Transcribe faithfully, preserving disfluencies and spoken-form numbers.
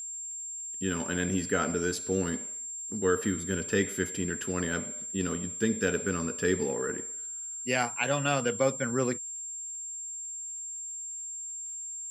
you know, and then he's gotten to this point where if he was going to take fifteen or twenty, I, you know, you'd think that had been on the table already. Yeah, I don't know. They've both been really.